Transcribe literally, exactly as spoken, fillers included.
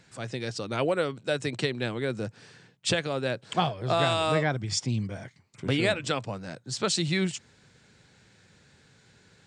I think I saw. Now I wonder if that thing came down. We got to check on that. Oh, uh, gotta, they got to be steam back. But sure. You got to jump on that, especially huge.